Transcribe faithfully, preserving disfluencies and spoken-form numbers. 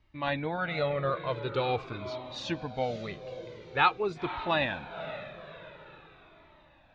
minority owner of the Dolphins Super Bowl week. That was the plan.